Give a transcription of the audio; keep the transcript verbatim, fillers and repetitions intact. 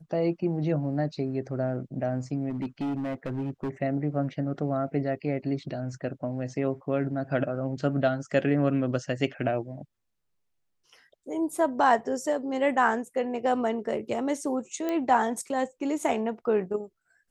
होता है कि मुझे होना चाहिए थोड़ा डांसिंग में भी, कि मैं कभी कोई फैमिली फंक्शन हो तो वहां पे जाके एटलीस्ट डांस कर पाऊँ, ऐसे ऑकवर्ड ना खड़ा रहूँ, सब डांस कर रहे हैं और मैं बस ऐसे खड़ा हुआ हूँ। इन सब बातों से अब मेरा डांस करने का मन कर गया। मैं सोच रही हूँ एक डांस क्लास के लिए साइन अप कर दूं।